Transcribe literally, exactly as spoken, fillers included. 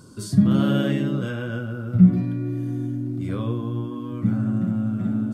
a smile out your eyes.